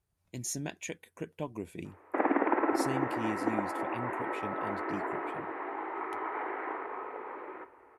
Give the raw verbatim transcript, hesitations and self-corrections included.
In symmetric cryptography, the same key is used for encryption and decryption.